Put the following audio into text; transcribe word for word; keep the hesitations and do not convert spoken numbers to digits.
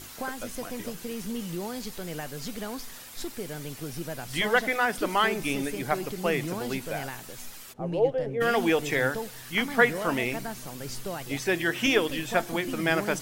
quase setenta e três milhões de toneladas de grãos, superando inclusive a da soja. Do you recognize the mind game that you have to play to believe that? I rolled in here in a wheelchair. You prayed for me. You said you're healed. You just have to wait for the manifestation.